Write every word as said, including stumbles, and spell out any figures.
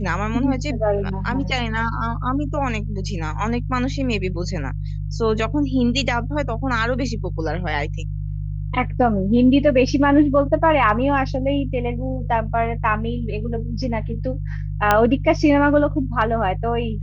না আমার মনে হয় যে বুঝতে পারি না, আমি হ্যাঁ। জানি না, আ- আমি তো অনেক বুঝি না, অনেক মানুষই মেবি বুঝে না। সো যখন হিন্দি ডাব হয় তখন আরো বেশি পপুলার হয় আই থিঙ্ক। একদমই, হিন্দি তো বেশি মানুষ বলতে পারে, আমিও আসলে এই তেলেগু তারপরে তামিল এগুলো বুঝি না, কিন্তু আহ ওদিককার সিনেমাগুলো খুব ভালো হয় তো ওই